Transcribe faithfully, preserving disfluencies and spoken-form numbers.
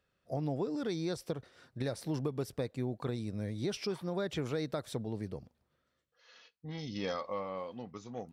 Оновили реєстр для Служби безпеки України? Є щось нове, чи вже і так все було відомо? Ні, є. Ну, безумовно,